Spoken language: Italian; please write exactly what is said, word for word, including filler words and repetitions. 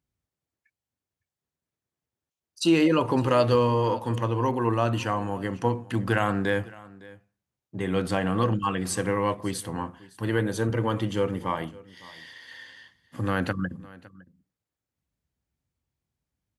Sì, io l'ho comprato, ho comprato proprio quello là, diciamo, che è un po' più grande dello zaino normale che serve proprio a questo, ma poi dipende sempre quanti giorni fai, fondamentalmente.